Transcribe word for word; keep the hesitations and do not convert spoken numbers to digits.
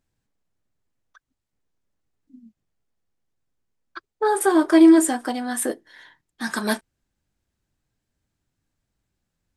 そうそう、わかります、わかります。なんか、ま、